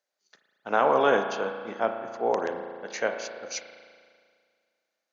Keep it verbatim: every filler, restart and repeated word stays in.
An hour later he had before him a chest of